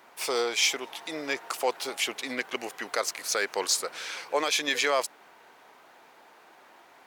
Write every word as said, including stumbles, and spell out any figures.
wśród innych kwot, wśród innych klubów piłkarskich w całej Polsce. Ona się nie wzięła w